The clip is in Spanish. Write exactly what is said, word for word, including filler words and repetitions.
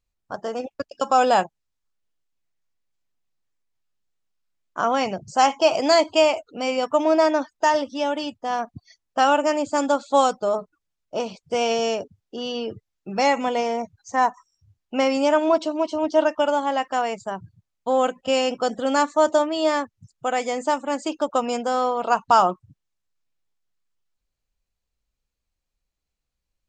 ¿O tenés un poquito para hablar? Ah, bueno, ¿sabes qué? No, es que me dio como una nostalgia ahorita. Estaba organizando fotos, este, y vémosle, o sea, me vinieron muchos, muchos, muchos recuerdos a la cabeza, porque encontré una foto mía por allá en San Francisco comiendo raspado.